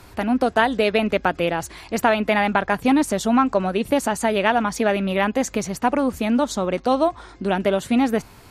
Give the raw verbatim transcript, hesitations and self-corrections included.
en un total de veinte pateras. Esta veintena de embarcaciones se suman, como dices, a esa llegada masiva de inmigrantes que se está produciendo sobre todo durante los fines de